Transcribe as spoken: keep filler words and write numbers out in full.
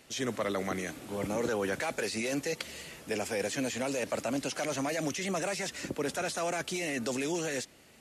sino para la humanidad. Gobernador de Boyacá, presidente de la Federación Nacional de Departamentos, Carlos Amaya, muchísimas gracias por estar hasta ahora aquí en W.